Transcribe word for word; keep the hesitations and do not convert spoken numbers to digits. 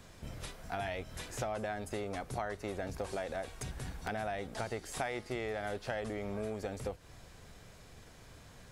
I like saw dancing at parties and stuff like that, and I like got excited and I tried doing moves and stuff.